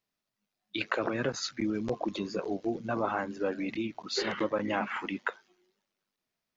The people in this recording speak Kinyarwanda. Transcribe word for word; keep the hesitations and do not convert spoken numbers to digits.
ikaba yarasubiwemo kugeza ubu n'abahanzi babiri gusa b'Abanyafurika